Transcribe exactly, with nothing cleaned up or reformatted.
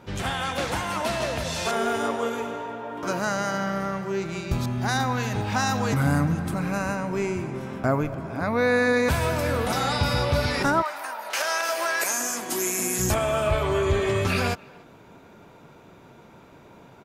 Highway, highway, the highways, highway and highway, highway to highway, highway to highway, highway, highway, highway, highway.